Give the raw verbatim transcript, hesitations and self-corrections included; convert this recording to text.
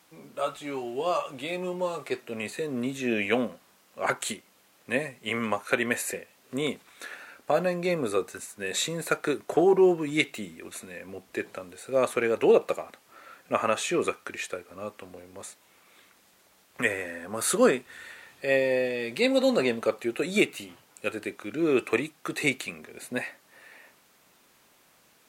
ラジオはゲームマーケットにせんにじゅうよん秋ね、in 幕張メッセにパーナインゲームズはですね、新作コールオブイエティをですね持ってったんですが、それがどうだったかの話をざっくりしたいかなと思います。えーまあ、すごい、えー、ゲームがどんなゲームかっていうと、イエティが出てくるトリックテイキングですね。